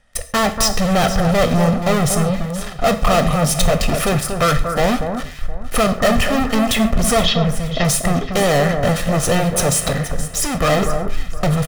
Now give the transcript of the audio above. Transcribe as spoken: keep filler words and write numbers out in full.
Acts do not prevent young Ozzy, upon his twenty-first birthday, from entering into possession as the heir of his ancestor, Zebright, of a